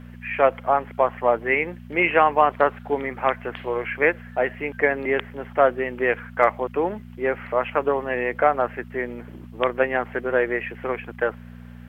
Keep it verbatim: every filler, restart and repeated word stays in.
շատ անսպասված էին։ Մի ժամվա ընթացքում իմ հարցս որոշվեց, այսինքն ես նստած էի այնտեղ կախոտում եւ աշխատողները եկան, ասեցին Վարդանյան, собирай вещи, срочно ты